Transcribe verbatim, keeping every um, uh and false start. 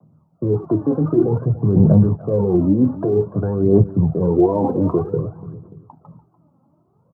We are specifically interested in understanding these spaced variations in world Englishes.